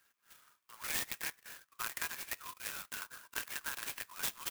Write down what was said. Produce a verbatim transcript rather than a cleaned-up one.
Horregatik, bakarrizteko edota atzenarazteko asmoz